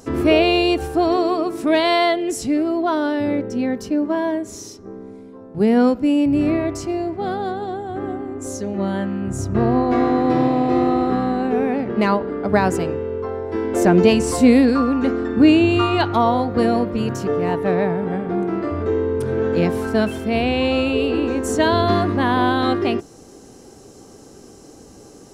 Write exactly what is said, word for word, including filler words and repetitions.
Faithful friends who are dear to us will be near to us once more. Now, arousing. Someday soon we all will be together, if the fates allow. Thank